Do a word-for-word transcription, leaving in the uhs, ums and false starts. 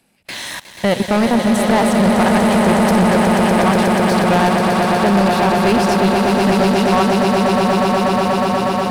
I pamiętam ten stres, ten parametr, który będą musiała wyjść,